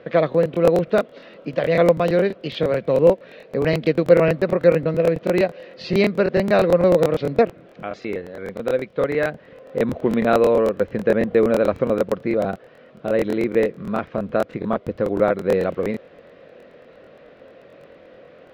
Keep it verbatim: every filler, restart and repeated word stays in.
que a la juventud le gusta y también a los mayores, y sobre todo es una inquietud permanente porque el Rincón de la Victoria siempre tenga algo nuevo que presentar. Así es, en el Rincón de la Victoria hemos culminado recientemente una de las zonas deportivas al aire libre más fantástica y más espectacular de la provincia.